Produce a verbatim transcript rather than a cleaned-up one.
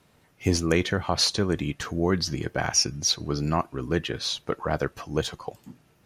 His later hostility towards the Abbasids was not religious but rather political.